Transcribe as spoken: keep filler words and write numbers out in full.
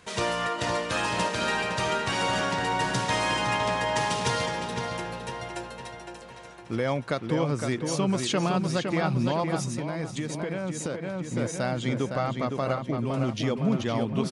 Leão quatorze, somos chamados a criar novos sinais de esperança. Mensagem do Papa para o nono Dia Mundial do